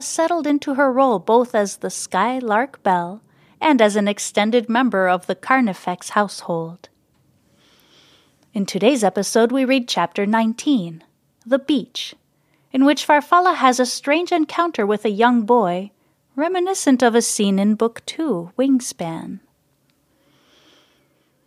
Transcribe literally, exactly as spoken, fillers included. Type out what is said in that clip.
settled into her role both as the Skylark Belle and as an extended member of the Carnifex household. In today's episode, we read Chapter nineteen, The Beach, in which Farfalla has a strange encounter with a young boy, reminiscent of a scene in Book two, Wingspan.